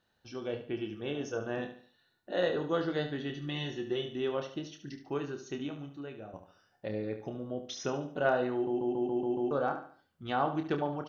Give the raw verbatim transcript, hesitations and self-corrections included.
jogar R P G de mesa, né? É, eu gosto de jogar R P G de mesa, D e D, eu acho que esse tipo de coisa seria muito legal. É, como uma opção para eu explorar em algo e ter uma